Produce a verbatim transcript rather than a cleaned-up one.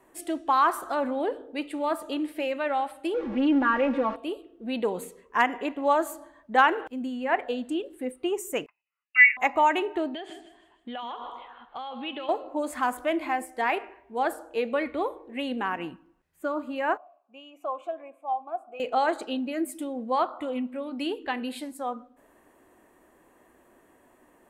to pass a rule which was in favor of the remarriage of the widows, and it was done in the year eighteen fifty-six. According to this law, a widow whose husband has died was able to remarry. So here the social reformers, they urged Indians to work to improve the conditions of